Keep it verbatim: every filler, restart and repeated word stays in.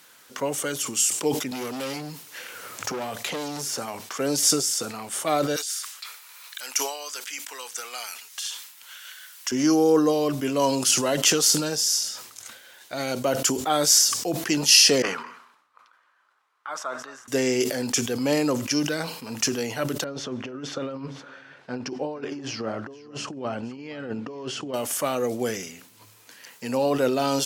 prophets who spoke in your name, to our kings, our princes, and our fathers, and to all the people of the land. To you, O Lord, belongs righteousness, uh, but to us open shame. As at this day, and to the men of Judah, and to the inhabitants of Jerusalem, and to all Israel, those who are near and those who are far away, in all the lands